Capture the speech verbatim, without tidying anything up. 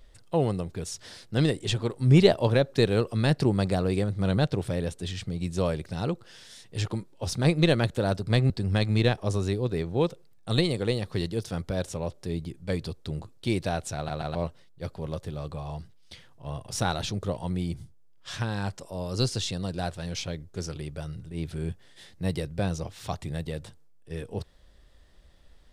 Ó, mondom, kösz. Na mindegy, és akkor mire a reptérről a metró megállóig, mert a metrófejlesztés is még így zajlik náluk, és akkor azt meg, mire megtaláltuk, megmuttunk meg mire, az azért odév volt. A lényeg a lényeg, hogy egy ötven perc alatt így bejutottunk két átszállálával gyakorlatilag a, a, a szállásunkra, ami hát az összes ilyen nagy látványosság közelében lévő negyedben, ez a Fatih negyed ott